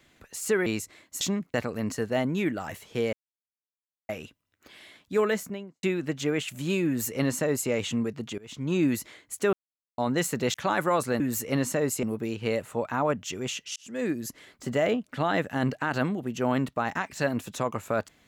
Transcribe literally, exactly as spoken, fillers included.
series settle into their new life here. You're listening to The Jewish Views in association with The Jewish News. Still on this edition, Clive Roslin, who's in association, will be here for our Jewish Schmooze. Today, Clive and Adam will be joined by actor and photographer